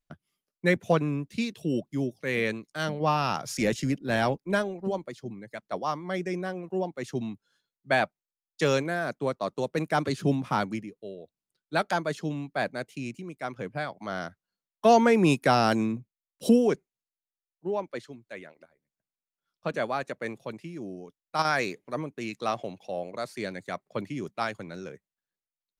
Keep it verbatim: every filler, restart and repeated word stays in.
ในพลที่ถูกยูเครนอ้างว่าเสียชีวิตแล้วนั่งร่วมประชุมนะครับแต่ว่าไม่ได้นั่งร่วมประชุมแบบเจอหน้าตัวต่อตัวเป็นการประชุมผ่านวิดีโอแล้วการประชุมแปดนาทีที่มีการเผยแพร่ออกมาก็ไม่มีการพูดร่วมประชุมแต่อย่างใดเข้าใจว่าจะเป็นคนที่อยู่ใต้รัฐมนตรีกลาโหมของรัสเซียนะครับคนที่อยู่ใต้คนนั้นเลย